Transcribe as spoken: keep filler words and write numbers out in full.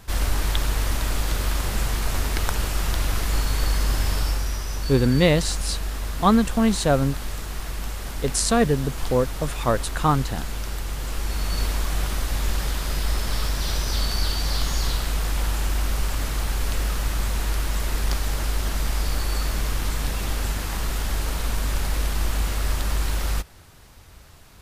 Through the mists, on the twenty-seventh, it sighted the port of Heart's Content.